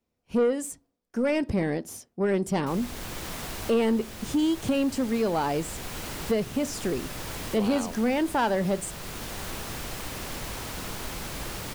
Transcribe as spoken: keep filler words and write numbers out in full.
his grandparents were in town, and he came to realize the history that wow. his grandfather had.